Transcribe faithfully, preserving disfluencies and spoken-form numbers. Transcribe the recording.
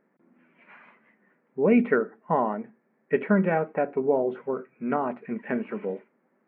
Later on, it turned out that the walls were not impenetrable.